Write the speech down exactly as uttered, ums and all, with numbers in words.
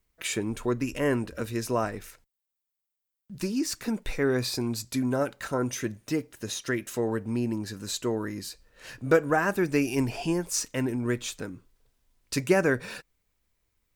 toward the end of his life. These comparisons do not contradict the straightforward meanings of the stories, but rather they enhance and enrich them. Together,